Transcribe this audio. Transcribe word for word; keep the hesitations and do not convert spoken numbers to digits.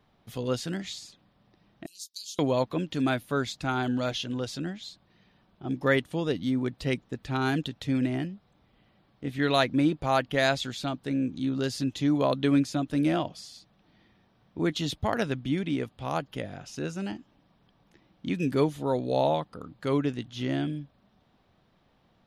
For listeners, and a special welcome to my first-time Russian listeners. I'm grateful that you would take the time to tune in. If you're like me, podcasts are something you listen to while doing something else, which is part of the beauty of podcasts, isn't it? You can go for a walk or go to the gym,